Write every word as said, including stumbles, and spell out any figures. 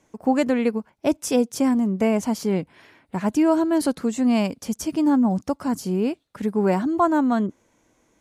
고개 돌리고 에치 에치 하는데 사실 라디오 하면서 도중에 재채기나 하면 어떡하지? 그리고 왜 한 번 하면